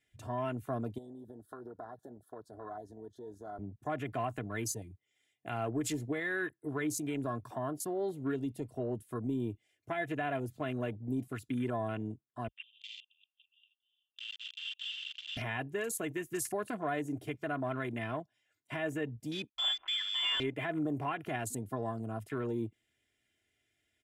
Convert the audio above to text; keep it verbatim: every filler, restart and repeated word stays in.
on from a game even further back than Forza Horizon, which is um, Project Gotham Racing, uh, which is where racing games on consoles really took hold for me. Prior to that, I was playing like Need for Speed on on. Had this like this this Forza Horizon kick that I'm on right now has a deep. I haven't been podcasting for long enough to really